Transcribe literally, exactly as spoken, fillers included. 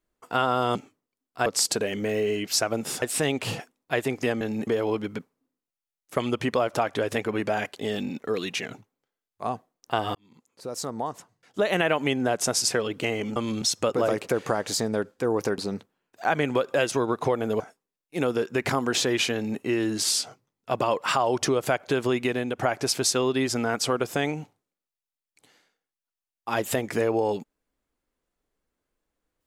Um, what's today, May seventh? I think I think the M N B A will be, from the people I've talked to, I think it'll be back in early June. Wow. Um, so that's in a month. And I don't mean that's necessarily games, but, but like, like they're practicing, they're they're with theirs. And I mean, what as we're recording, the you know the the conversation is about how to effectively get into practice facilities and that sort of thing. I think they will